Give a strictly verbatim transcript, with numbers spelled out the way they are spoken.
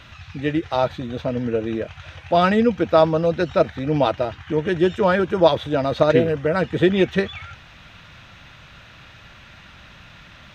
ਜਿਹੜੀ ਆਕਸੀਜਨ ਸਾਨੂੰ ਮਿਲ ਰਹੀ ਆ। ਪਾਣੀ ਨੂੰ ਪਿਤਾ ਮੰਨੋ ਤੇ ਧਰਤੀ ਨੂੰ ਮਾਤਾ, ਕਿਉਂਕਿ ਜਿਸ ਚੋਂ ਆਏ ਉਹ 'ਚ ਵਾਪਸ ਜਾਣਾ, ਸਾਰਿਆਂ ਨੇ ਬਹਿਣਾ, ਕਿਸੇ ਨਹੀਂ ਇੱਥੇ